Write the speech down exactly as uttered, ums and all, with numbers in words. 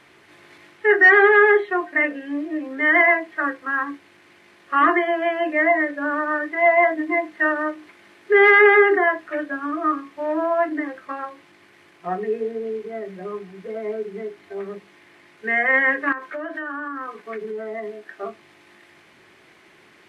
Sofregine csatma, ha még ez az egy megcsap, megadkozom, hogy meghal. Ha még ez az egy megcsap, megadkozom, hogy meghal.